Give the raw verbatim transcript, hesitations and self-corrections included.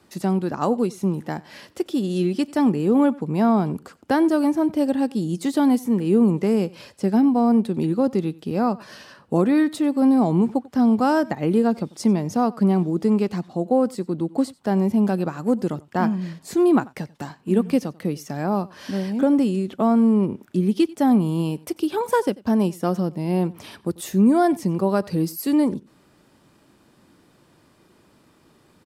주장도 나오고 있습니다. 특히 이 일기장 내용을 보면 극단적인 선택을 하기 이 주 전에 쓴 내용인데 제가 한번 좀 읽어드릴게요. 월요일 출근 후 업무 폭탄과 난리가 겹치면서 그냥 모든 게 다 버거워지고 놓고 싶다는 생각이 마구 들었다. 음. 숨이 막혔다. 이렇게 적혀 있어요. 네. 그런데 이런 일기장이 특히 형사재판에 있어서는 뭐 중요한 증거가 될 수는